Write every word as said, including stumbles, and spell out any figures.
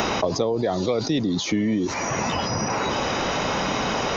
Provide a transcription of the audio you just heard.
亚洲两个地理区域。